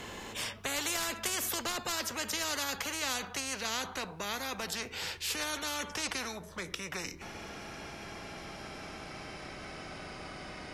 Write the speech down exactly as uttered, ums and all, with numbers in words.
पहली आरती सुबह पांच बजे और आखिरी आरती रात बारह बजे शयन आरती के रूप में की गई।